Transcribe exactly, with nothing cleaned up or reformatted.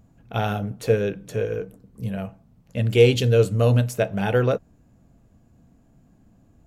um, to to you know engage in those moments that matter. Let